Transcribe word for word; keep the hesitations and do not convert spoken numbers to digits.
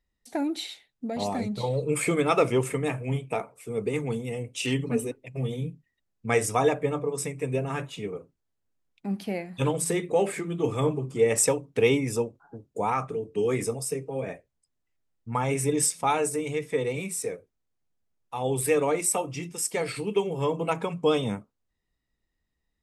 Bastante, Ó, bastante. então, um filme nada a ver, o filme é ruim, tá? O filme é bem ruim, é antigo, mas é ruim, mas vale a pena para você entender a narrativa. O quê? Eu não sei qual filme do Rambo que é, se é o três ou o quatro ou o dois, eu não sei qual é. Mas eles fazem referência aos heróis sauditas que ajudam o Rambo na campanha.